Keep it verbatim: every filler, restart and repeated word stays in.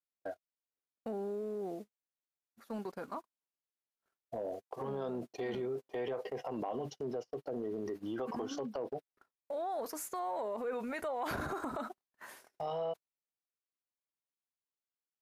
오, 그 정도 되나? 어, 그러면 대략, 대략 해서 한 만 오천 자 썼다는 얘기인데, 네가 그걸 음. 썼다고? 오, 썼어. 왜 못 믿어? 아,